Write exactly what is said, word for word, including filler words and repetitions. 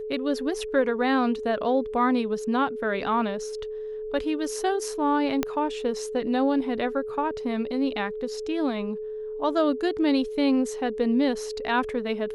It was whispered around that old Barney was not very honest, but he was so sly and cautious that no one had ever caught him in the act of stealing, although a good many things had been missed after they had